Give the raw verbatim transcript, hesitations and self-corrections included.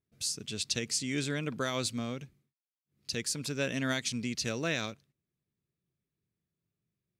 that just takes the user into browse mode, takes them to that interaction detail layout,